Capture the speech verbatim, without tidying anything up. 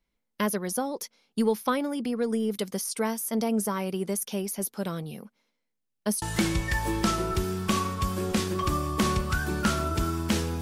As a result, you will finally be relieved of the stress and anxiety this case has put on you. A